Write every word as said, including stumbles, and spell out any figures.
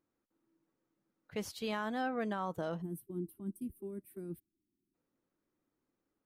Cristiano Ronaldo has won twenty-four trophies.